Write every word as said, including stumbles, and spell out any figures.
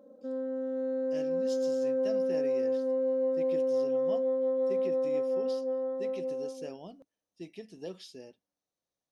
Allen-is ttezzint am teryast, tikkelt zelmeḍ, tikkelt yeffus, tikkelt d asawen, tikkelt d akessar.